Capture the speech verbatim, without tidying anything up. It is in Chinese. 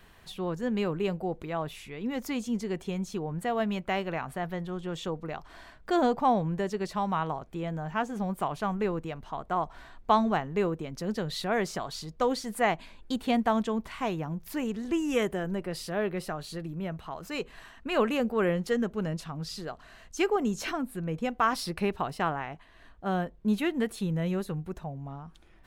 说真的没有练过不要学，因为最近这个天气我们在外面待个两三分钟就受不了，更何况我们的这个超马老爹呢，他是从早上六点跑到傍晚六点，整整十二小时都是在一天当中太阳最烈的那个十二个小时里面跑，所以没有练过的人真的不能尝试哦。结果你这样子每天八十 K 跑下来，呃，你觉得你的体能有什么不同吗？